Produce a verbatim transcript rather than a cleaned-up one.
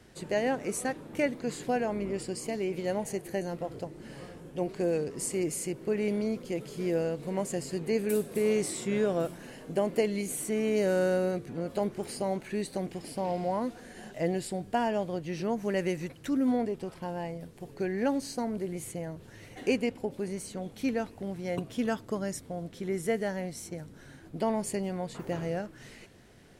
supérieur, et ça, quel que soit leur milieu social, et évidemment, c'est très important. Donc, euh, ces, ces polémiques qui euh, commencent à se développer sur euh, dans tel lycée, euh, tant de pourcents en plus, tant de pourcents en moins, elles ne sont pas à l'ordre du jour. Vous l'avez vu, tout le monde est au travail pour que l'ensemble des lycéens aient des propositions qui leur conviennent, qui leur correspondent, qui les aident à réussir dans l'enseignement supérieur.